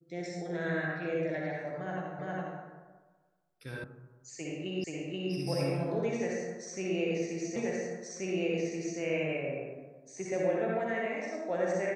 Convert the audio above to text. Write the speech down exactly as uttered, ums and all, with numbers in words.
es una clientela ya formada. Claro. Sí, y, sí, y Sí, sí, pues, sí. como tú dices, si, si, si, si, si se, si se vuelve buena en eso, puede ser